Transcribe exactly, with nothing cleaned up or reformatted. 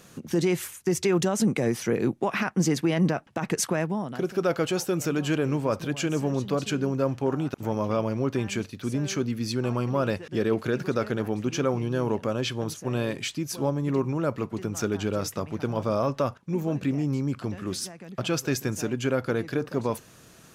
that if this deal doesn't go through, what happens is we end up back at square one. Cred că dacă această înțelegere nu va trece, ne vom întoarce de unde am pornit. Vom avea mai multe incertitudini și o diviziune mai mare. Iar eu cred că dacă ne vom duce la Uniunea Europeană și vom spune, știți, oamenilor nu le-a plăcut înțelegerea asta, putem avea alta, nu vom primi nimic în plus. Aceasta este înțelegerea care cred că va